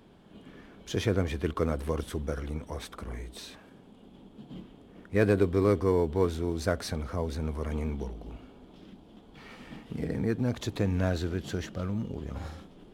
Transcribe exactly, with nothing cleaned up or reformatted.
Przesiadam się tylko na dworcu Berlin-Ostkreuz. Jadę do byłego obozu Sachsenhausen w Oranienburgu. Nie wiem jednak, czy te nazwy coś panu mówią.